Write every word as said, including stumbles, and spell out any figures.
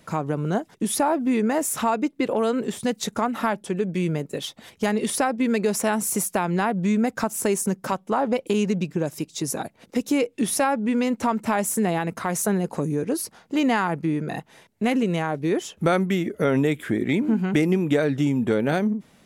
kavramını. Üstel büyüme sabit bir oranın üstüne çıkan her türlü büyümedir. Yani üstel büyüme gösteren sistemler büyüme katsayısını katlar ve eğri bir grafik çizer. Peki üstel büyümenin tam tersine, yani karşısına ne koyuyoruz? Lineer büyüme. Ne lineer büyür? Ben bir örnek vereyim. Hı hı. Benim geldiğim dönem